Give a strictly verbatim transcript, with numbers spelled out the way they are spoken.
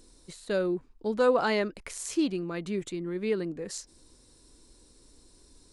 So, although I am exceeding my duty in revealing this,